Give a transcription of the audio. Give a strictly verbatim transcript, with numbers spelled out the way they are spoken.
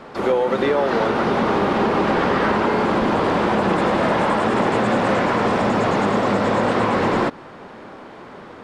To go over the old one.